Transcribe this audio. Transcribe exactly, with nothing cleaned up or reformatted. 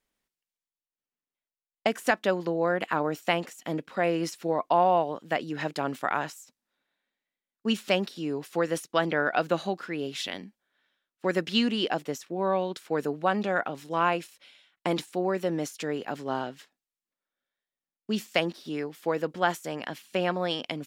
Accept, O Lord, our thanks and praise for all that you have done for us. We thank you for the splendor of the whole creation, for the beauty of this world, for the wonder of life, and for the mystery of love. We thank you for the blessing of family and